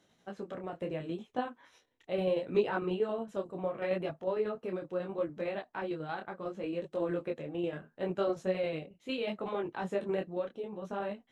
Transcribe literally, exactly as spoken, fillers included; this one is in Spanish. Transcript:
súper materialista. Eh, mis amigos son como redes de apoyo que me pueden volver a ayudar a conseguir todo lo que tenía. Entonces, sí, es como hacer networking, vos sabes,